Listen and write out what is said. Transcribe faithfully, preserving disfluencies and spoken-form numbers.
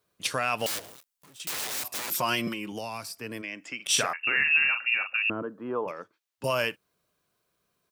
travel. She find me lost in an antique shop. Not a dealer, but